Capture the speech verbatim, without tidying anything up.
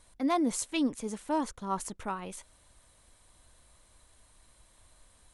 And then the Sphinx is a first-class surprise.